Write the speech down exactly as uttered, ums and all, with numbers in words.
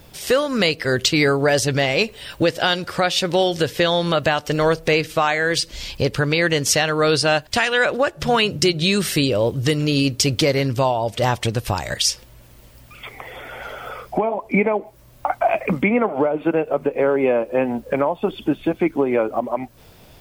filmmaker to your resume with Uncrushable, the film about the North Bay fires. It premiered in Santa Rosa. Tyler, at what point did you feel the need to get involved after the fires? Well, you know, being a resident of the area and, and also specifically, uh, I'm, I'm